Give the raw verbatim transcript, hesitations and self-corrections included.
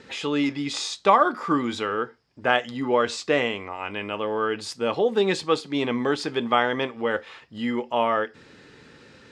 Actually, the Star Cruiser that you are staying on, in other words, the whole thing is supposed to be an immersive environment where you are